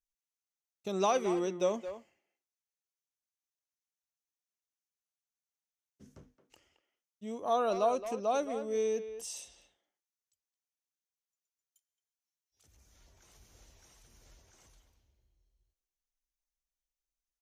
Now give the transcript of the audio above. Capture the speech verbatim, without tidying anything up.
Can live view it though. You are allowed to live view it.